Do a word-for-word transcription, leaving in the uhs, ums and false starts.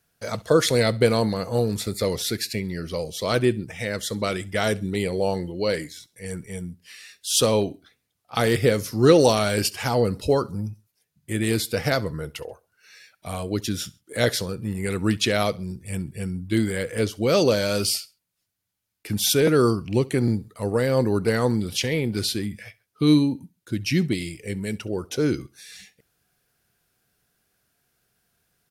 I personally, I've been on my own since I was sixteen years old. So I didn't have somebody guiding me along the ways. And, and so I have realized how important it is to have a mentor, uh, which is excellent. And you got to reach out and, and, and do that, as well as consider looking around or down the chain to see who could you be a mentor to.